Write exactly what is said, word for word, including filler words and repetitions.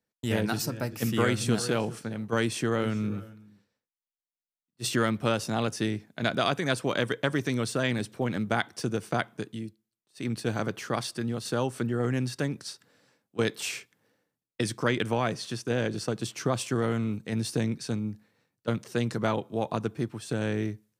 Yeah, yeah and that's a big fear. Embrace yourself and embrace your own, just your own personality. And I, I think that's what every, everything you're saying is pointing back to the fact that you seem to have a trust in yourself and your own instincts, which is great advice just there. Just like, just trust your own instincts and don't think about what other people say.